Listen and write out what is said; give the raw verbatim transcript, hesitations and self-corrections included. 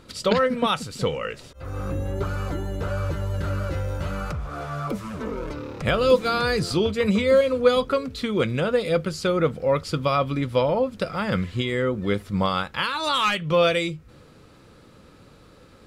Starring Mosasaurus. Hello guys, Zul'jin here, and welcome to another episode of Ark Survival Evolved. I am here with my allied buddy,